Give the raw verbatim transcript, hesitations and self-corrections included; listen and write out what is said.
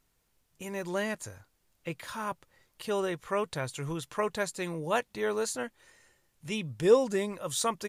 In Atlanta, a cop killed a protester who was protesting what, dear listener? The building of something